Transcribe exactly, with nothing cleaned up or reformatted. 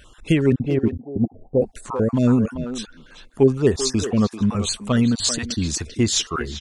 Here in Europe, stop for a moment, for this is one of the most famous cities of history.